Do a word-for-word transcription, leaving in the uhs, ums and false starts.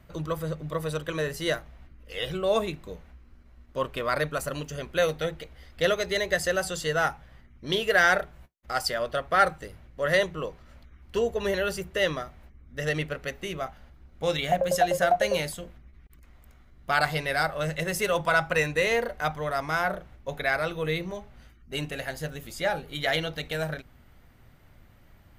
un, profe un profesor que me decía, es lógico, porque va a reemplazar muchos empleos. Entonces, ¿qué, qué es lo que tiene que hacer la sociedad? Migrar hacia otra parte. Por ejemplo, tú como ingeniero de sistema, desde mi perspectiva, podrías especializarte en eso para generar, es decir, o para aprender a programar o crear algoritmos de inteligencia artificial, y ya ahí no te quedas